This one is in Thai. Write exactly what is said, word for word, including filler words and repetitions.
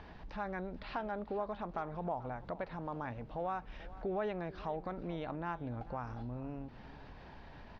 ถ้างั้นถ้างั้นกูว่าก็ทำตามที่เขาบอกแหละก็ไปทำมาใหม่เพราะว่ากูว่ายังไงเขาก็มีอำนาจเหนือกว่ามึง